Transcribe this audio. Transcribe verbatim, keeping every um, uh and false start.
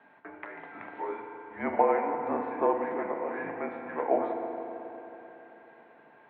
Wir meinen, dass dadurch eine angemessene Aus